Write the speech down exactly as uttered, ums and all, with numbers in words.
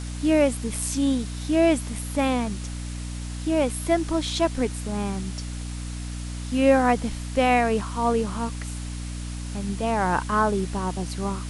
Here is the sea, here is the sand, here is simple shepherd's land. Here are the fairy hollyhocks, and there are Ali Baba's rocks.